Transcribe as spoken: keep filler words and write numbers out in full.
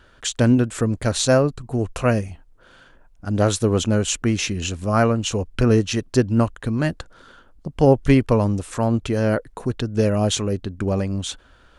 extended from Cassel to Courtrai, and as there was no species of violence or pillage it did not commit, the poor people on the frontier quitted their isolated dwellings